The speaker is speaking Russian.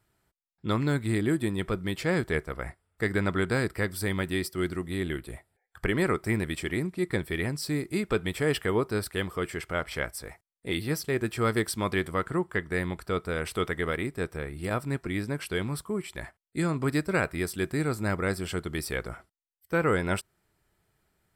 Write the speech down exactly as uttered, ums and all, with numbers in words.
Но многие люди не подмечают этого, когда наблюдают, как взаимодействуют другие люди. К примеру, ты на вечеринке, конференции и подмечаешь кого-то, с кем хочешь пообщаться. И если этот человек смотрит вокруг, когда ему кто-то что-то говорит, это явный признак, что ему скучно. И он будет рад, если ты разнообразишь эту беседу. Второе, на что